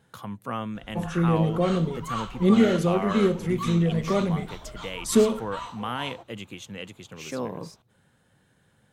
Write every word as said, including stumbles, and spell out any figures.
come from and how economy. the Tamil people India is already a three trillion economy today. So for my education, the education of listeners. Sure.